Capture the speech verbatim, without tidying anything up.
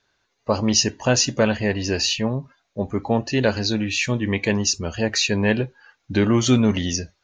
Parmi ses principales réalisations, on peut compter la résolution du mécanisme réactionnel de l'ozonolyse.